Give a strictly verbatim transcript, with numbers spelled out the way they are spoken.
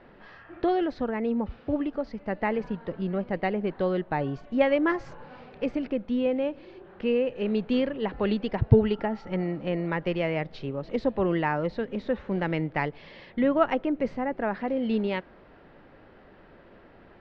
todos los organismos públicos, estatales y, y no estatales de todo el país. Y además es el que tiene que emitir las políticas públicas en, en materia de archivos. Eso por un lado, eso, eso es fundamental. Luego hay que empezar a trabajar en línea.